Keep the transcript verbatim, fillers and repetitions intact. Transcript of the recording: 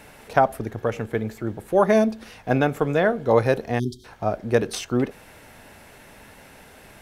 cap for the compression fitting through beforehand, and then from there, go ahead and uh, get it screwed.